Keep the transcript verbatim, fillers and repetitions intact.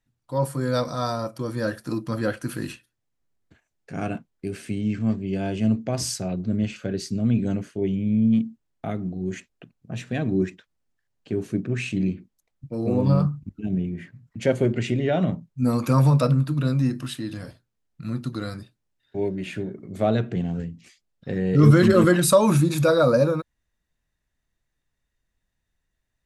Qual foi a, a tua viagem, a última viagem que tu fez? Cara, eu fiz uma viagem ano passado, nas minhas férias, se não me engano, foi em agosto. Acho que foi em agosto, que eu fui pro Chile com Porra. amigos. Já foi pro Chile já, não? Não, tenho uma vontade muito grande de ir pro Chile, velho. Muito grande. Pô, bicho, vale a pena, velho. É, Eu eu vejo, eu fui. vejo só os vídeos da galera, né?